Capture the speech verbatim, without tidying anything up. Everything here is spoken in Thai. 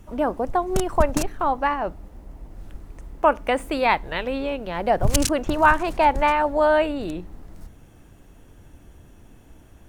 เดี๋ยวก็ต้องมีคนที่เขาแบบปลดเกษียณอะไรอย่างเงี้ยเดี๋ยวต้องมีพื้นที่ว่างให้แกแน่เว้ย